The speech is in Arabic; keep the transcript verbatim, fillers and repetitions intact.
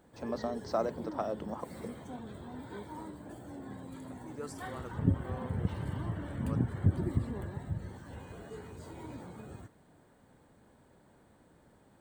عشان مثلا تساعدك انت تحقق طموحك وكده. اكيد يا اسطى بعد الكورة